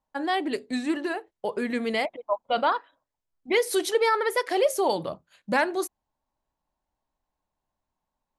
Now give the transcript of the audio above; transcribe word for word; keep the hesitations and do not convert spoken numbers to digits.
Erenler bile üzüldü o ölümüne bir noktada ve suçlu bir anda mesela kalesi oldu. Ben bu